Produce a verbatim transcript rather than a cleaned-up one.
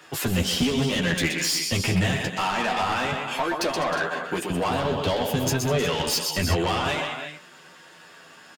in the healing energies and connect eye to eye, heart to heart with wild dolphins and whales in Hawaii